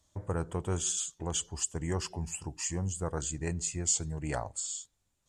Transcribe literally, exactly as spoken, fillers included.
Per a totes les posteriors construccions de residències senyorials.